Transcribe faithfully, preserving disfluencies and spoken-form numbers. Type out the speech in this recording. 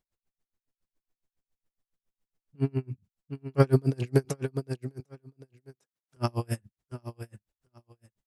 Mmh mh. Mmh mh. Ah le management ah le management ah le management. Ah ouais, ah ouais, ah ouais.